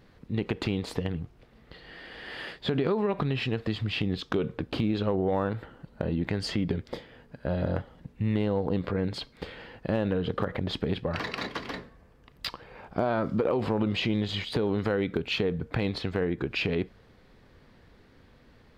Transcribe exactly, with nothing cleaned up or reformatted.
nicotine staining. So the overall condition of this machine is good. The keys are worn. Uh, you can see the uh, nail imprints, and there's a crack in the spacebar. Uh, but overall the machine is still in very good shape. The paint's in very good shape.